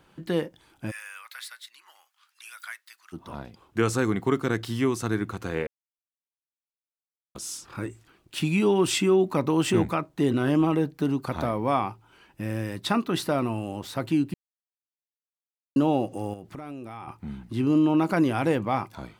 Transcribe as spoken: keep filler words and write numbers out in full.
で、えー、私たちにも利が返ってくると、はい、では最後にこれから起業される方へ、はい、起業しようかどうしようかって悩まれてる方は、うんえー、ちゃんとしたあの先行きのプランが自分の中にあれば、うんはい